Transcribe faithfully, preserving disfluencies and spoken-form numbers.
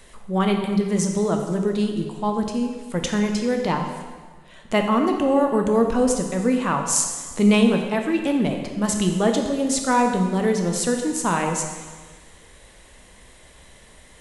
one and indivisible of liberty, equality, fraternity, or death, that on the door or doorpost of every house, the name of every inmate must be legibly inscribed in letters of a certain size